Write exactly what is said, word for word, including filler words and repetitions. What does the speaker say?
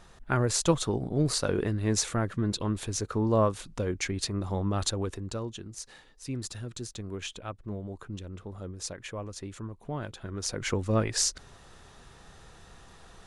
Aristotle also, in his fragment on physical love, though treating the whole matter with indulgence, seems to have distinguished abnormal congenital homosexuality from acquired homosexual vice.